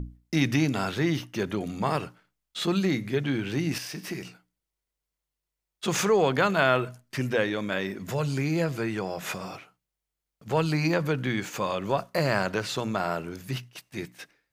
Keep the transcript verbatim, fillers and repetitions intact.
I dina rikedomar så ligger du risigt till. Så frågan är till dig och mig, vad lever jag för? Vad lever du för? Vad är det som är viktigt